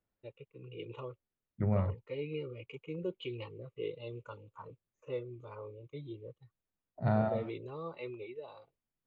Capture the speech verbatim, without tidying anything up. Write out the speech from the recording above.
là cái kinh nghiệm thôi. Đúng rồi. Còn cái về cái kiến thức chuyên ngành đó thì em cần phải thêm vào những cái gì nữa ta? À, Tại vì nó em nghĩ là